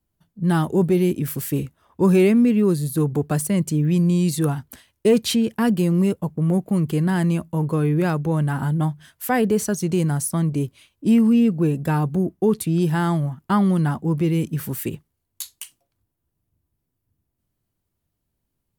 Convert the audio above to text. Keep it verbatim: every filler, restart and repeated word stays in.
na obere ifufe. Ohere mmiri ozuzo bụ pasentị iri n'izu a. Echi a ga-enwe okpomọkụ nke naanị ogo iri abụọ na anọ. Fraịde, Satọde na Sọnde ihu igwe ga-abụ otu ihe anwụ anwụ na obere ifufe.